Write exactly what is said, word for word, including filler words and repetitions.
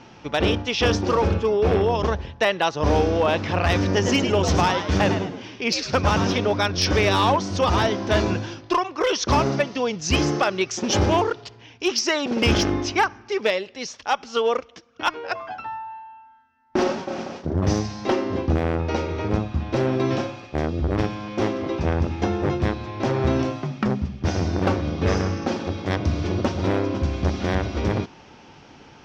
Kybernetische Struktur, denn das rohe Kräfte sinnlos walten, ist für manche nur ganz schwer auszuhalten. Drum grüß Gott, wenn du ihn siehst beim nächsten Spurt. Ich seh ihn nicht, ja, die Welt ist absurd.